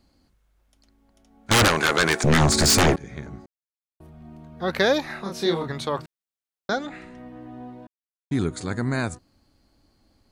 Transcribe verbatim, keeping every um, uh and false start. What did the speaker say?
I don't have anything else to say to him. Okay, let's see if we can talk then. He looks like a math...